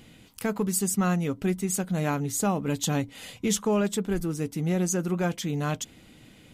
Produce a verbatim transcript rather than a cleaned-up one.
Kako bi se smanjio pritisak na javni saobraćaj, i škole će preduzeti mjere za drugačiji način